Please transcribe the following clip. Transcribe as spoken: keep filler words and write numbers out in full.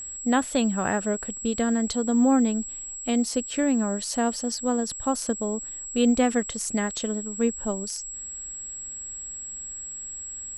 Nothing, however, could be done until the morning, and securing ourselves as well as possible, we endeavored to snatch a little repose.